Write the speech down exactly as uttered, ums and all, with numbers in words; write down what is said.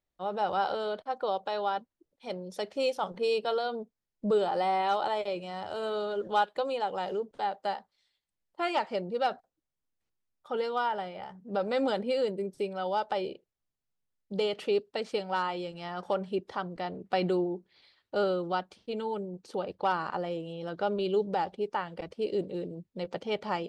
ว่าแบบว่าเออถ้าเกิดว่าไปวัดเห็นสักที่สองที่ก็เริ่มเบื่อแล้วอะไรอย่างเงี้ยเออวัดก็มีหลากหลายรูปแบบแต่ถ้าอยากเห็นที่แบบเขาเรียกว่าอะไรอะแบบไม่เหมือนที่อื่นจริงๆแล้วว่าไปเดย์ทริปไปเชียงรายอย่างเงี้ยคนฮิตทำกันไปดูเออวัดที่นู่นสวยกว่าอะไรอย่างงี้แล้วก็มีรูปแบบที่ต่างกับที่อื่นๆในประเทศไทย